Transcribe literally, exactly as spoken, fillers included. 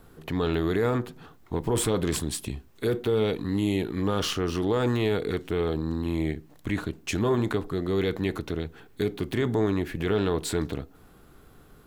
Оптимальный вариант. Вопрос адресности. Это не наше желание, это не прихоть чиновников, как говорят некоторые. Это требование федерального центра.